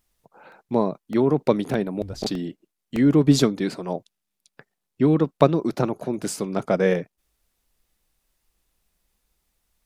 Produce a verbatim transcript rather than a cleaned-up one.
まあ、ヨーロッパみたいなもんだし、ユーロビジョンっていうその、ヨーロッパの歌のコンテストの中で、